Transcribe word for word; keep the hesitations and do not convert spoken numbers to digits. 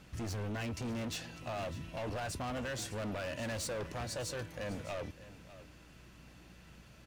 These are the nineteen inch uh, all-glass monitors run by an N S O processor, and uh,